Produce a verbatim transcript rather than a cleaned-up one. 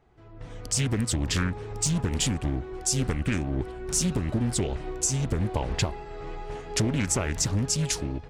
基本组织、基本制度、基本队伍、基本工作、基本保障，着力在加强基础、